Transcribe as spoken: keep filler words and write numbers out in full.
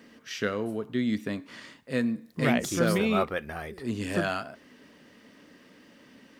show? What do you think? And, and right. so, for me, up at night. Yeah.